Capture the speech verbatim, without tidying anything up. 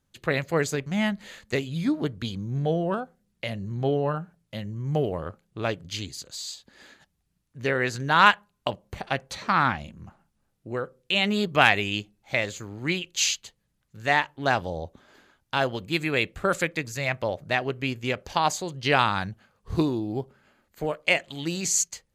praying for is like, man, that you would be more and more and more like Jesus. There is not a, a time where anybody has reached that level. I will give you a perfect example. That would be the Apostle John, who for at least